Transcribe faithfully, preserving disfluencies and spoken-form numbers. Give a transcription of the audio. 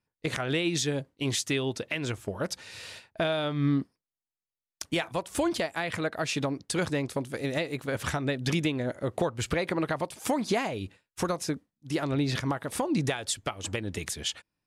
Ik ga lezen in stilte enzovoort. Um, ja, wat vond jij eigenlijk als je dan terugdenkt... want we, ik, we gaan drie dingen uh, kort bespreken met elkaar. Wat vond jij, voordat we die analyse gaan maken... van die Duitse paus Benedictus?